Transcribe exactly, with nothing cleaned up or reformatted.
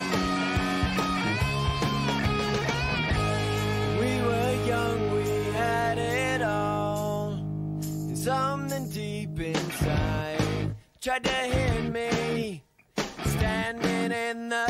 We were young, we had it all, and something deep inside tried to hit me, standing in the